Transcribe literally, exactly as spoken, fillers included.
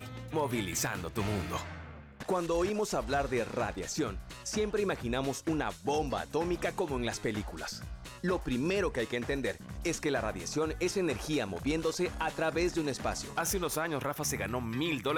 movilizando tu mundo. Cuando oímos hablar de radiación, siempre imaginamos una bomba atómica como en las películas. Lo primero que hay que entender es que la radiación es energía moviéndose a través de un espacio. Hace unos años, Rafa se ganó mil dólares